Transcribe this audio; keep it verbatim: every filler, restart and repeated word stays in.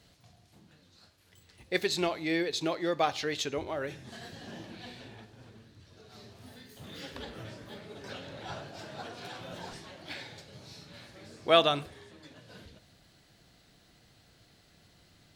If it's not you, it's not your battery, so don't worry. Well done.